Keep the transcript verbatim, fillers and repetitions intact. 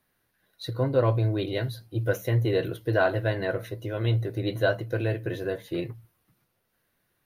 Secondo Robin Williams, i pazienti dell'ospedale vennero effettivamente utilizzati per le riprese del film.